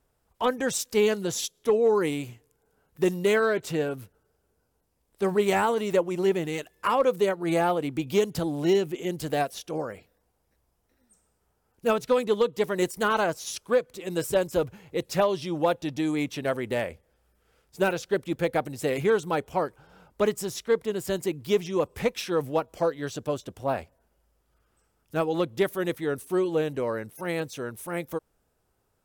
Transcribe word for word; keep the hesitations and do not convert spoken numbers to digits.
understand the story, the narrative, the reality that we live in, and out of that reality, begin to live into that story. Now, it's going to look different. It's not a script in the sense of it tells you what to do each and every day. It's not a script you pick up and you say, here's my part. But it's a script in a sense it gives you a picture of what part you're supposed to play. Now, it will look different if you're in Fruitland or in France or in Frankfurt.